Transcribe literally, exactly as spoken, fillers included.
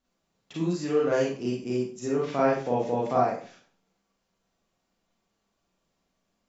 two zero nine eight eight zero five four four five.